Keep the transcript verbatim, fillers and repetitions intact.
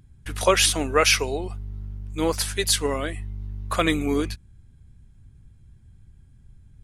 Les plus proches sont Rushall, North Fitzroy, Collingwood.